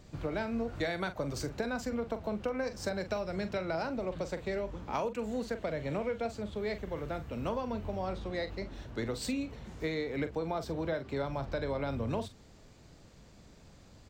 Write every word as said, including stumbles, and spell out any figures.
controlando, y además cuando se estén haciendo estos controles se han estado también trasladando a los pasajeros a otros buses para que no retrasen su viaje. Por lo tanto no vamos a incomodar su viaje, pero sí eh, les podemos asegurar que vamos a estar evaluando no